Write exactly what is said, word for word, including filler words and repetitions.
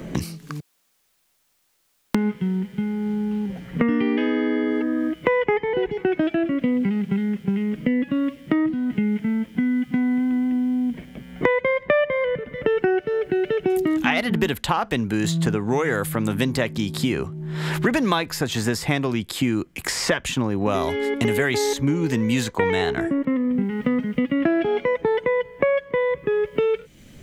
I added a bit of top-end boost to the Royer from the Vintech E Q. Ribbon mics such as this handle E Q exceptionally well in a very smooth and musical manner.